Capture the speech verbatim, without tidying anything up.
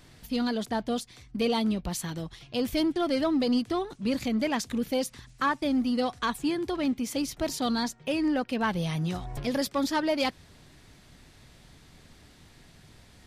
a los datos del año pasado. El centro de Don Benito, Virgen de las Cruces, ha atendido a ciento veintiséis personas en lo que va de año. El responsable de